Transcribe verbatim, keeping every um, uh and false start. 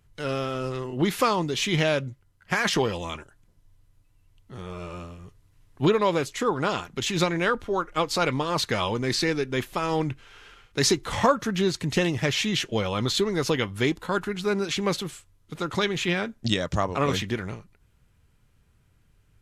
uh, we found that she had hash oil on her. Uh, we don't know if that's true or not, but she's on an airport outside of Moscow, and they say that they found, they say cartridges containing hashish oil. I'm assuming that's like a vape cartridge then that she must have, that they're claiming she had? Yeah, probably. I don't know if she did or not.